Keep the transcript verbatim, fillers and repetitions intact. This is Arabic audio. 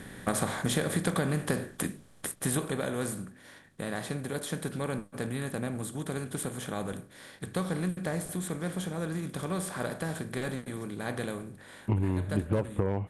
اه صح، مش هيبقى في طاقة ان انت ت- ت- تزق بقى الوزن. يعني عشان دلوقتي عشان تتمرن تمرينة تمام مظبوطة لازم توصل الفشل العضلي. الطاقة اللي انت عايز توصل بيها الفشل العضلي دي انت خلاص حرقتها في الجري والعجلة وال- والحاجات مهم. بتاعت بالظبط التمرين. اه.